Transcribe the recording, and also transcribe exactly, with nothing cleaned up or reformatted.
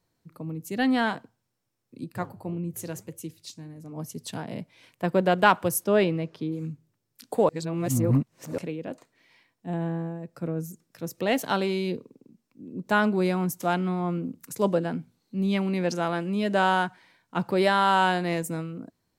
komuniciranja i kako komunicira specifične, ne znam, osjećaje. Tako da da, postoji neki kod, kažemo, se mm-hmm. kreirati uh, kroz, kroz ples, ali u tangu je on stvarno slobodan. Nije univerzalan. Nije da ako ja, ne znam,